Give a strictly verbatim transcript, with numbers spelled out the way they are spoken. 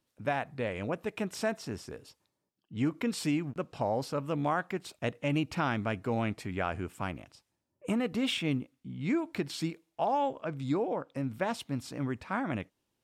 that day and what the consensus is. You can see the pulse of the markets at any time by going to Yahoo Finance. In addition, you could see all of your investments in retirement